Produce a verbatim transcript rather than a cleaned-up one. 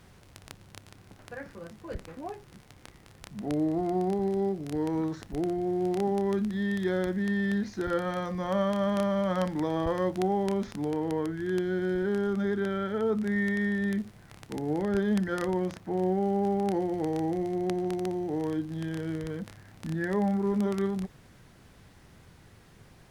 Хорошо, спойте. Бог Господь, явися нам, благословен ряды, во имя Господне, не умру на живу.